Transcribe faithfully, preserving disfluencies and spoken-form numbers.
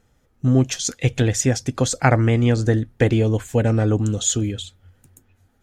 Muchos eclesiásticos armenios del período fueron alumnos suyos.